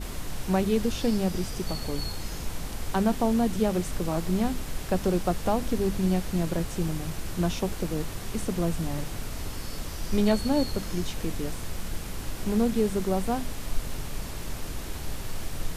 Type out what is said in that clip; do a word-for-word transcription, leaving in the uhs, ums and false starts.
Моей душе не обрести покой. Она полна дьявольского огня, который подталкивает меня к необратимому, нашептывает и соблазняет. Меня знают под кличкой Бес. Многие за глаза